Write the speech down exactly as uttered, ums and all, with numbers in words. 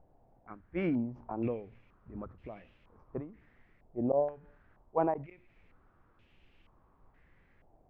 and peace and love, they multiply. Verse three, beloved, when I gave